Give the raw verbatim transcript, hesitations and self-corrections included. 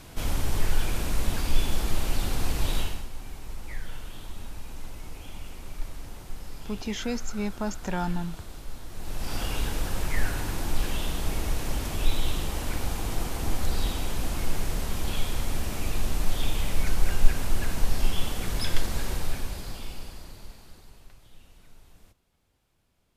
Путешествие по странам.